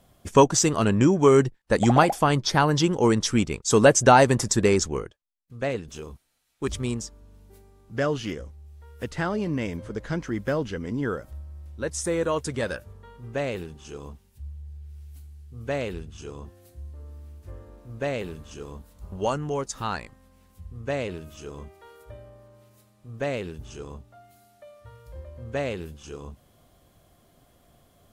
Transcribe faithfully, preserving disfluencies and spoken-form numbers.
focusing on a new word that you might find challenging or intriguing. So let's dive into today's word. Belgio, which means Belgio, Italian name for the country Belgium in Europe. Let's say it all together. Belgio. Belgio. Belgio. One more time. Belgio. Belgio. Belgio.